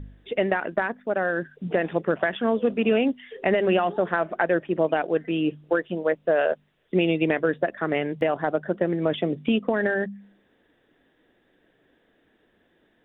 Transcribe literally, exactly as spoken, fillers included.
And that that's what our dental professionals would be doing. And then we also have other people that would be working with the community members that come in. They'll have a Cook 'em and Mush 'em tea corner.